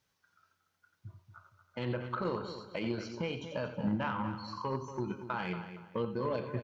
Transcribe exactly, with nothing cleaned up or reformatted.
And of course I use page up and down to scroll through the file, although I prefer